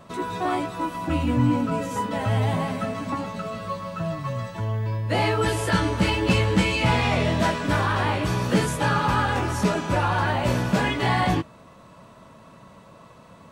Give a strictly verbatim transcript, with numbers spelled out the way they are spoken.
to fight for freedom in this land. There was something in the air that night, the stars were bright.